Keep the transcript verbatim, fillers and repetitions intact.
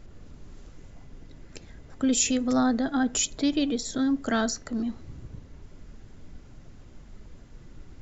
включи влада а четыре рисуем красками